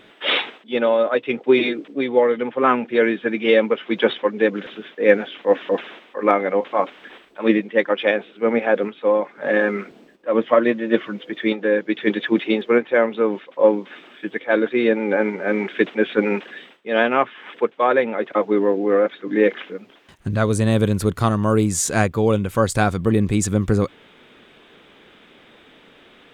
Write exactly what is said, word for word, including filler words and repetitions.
you know, I think we, we wanted them for long periods of the game, but we just weren't able to sustain it for, for, for long enough. And we didn't take our chances when we had them. So um, that was probably the difference between the between the two teams. But in terms of, of physicality and, and, and fitness and, you know, and off footballing, I thought we were we were absolutely excellent. And that was in evidence with Conor Murray's uh, goal in the first half, a brilliant piece of improvisation.